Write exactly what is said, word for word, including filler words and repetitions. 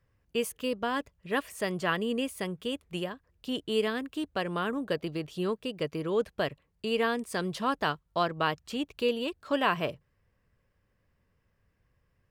इसके बाद रफ़संजानी ने संकेत दिया कि ईरान की परमाणु गतिविधियों के गतिरोध पर ईरान समझौता और बातचीत के लिए खुला है।